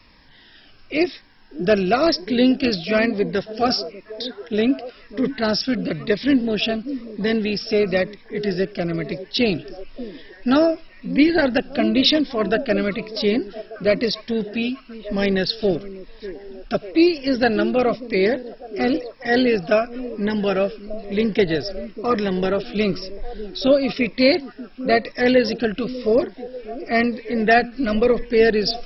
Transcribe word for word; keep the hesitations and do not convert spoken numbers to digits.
If the last link is joined with the first link to transmit the different motion, then we say that it is a kinematic chain. Now these are the conditions for the kinematic chain, that is two p minus four. The p is the number of pair, L, L is the number of linkages or number of links. So if we take that L is equal to four and in that number of pair is